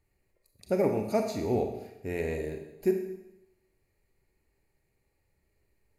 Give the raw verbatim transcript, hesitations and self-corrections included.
だからこの価値を、えー、て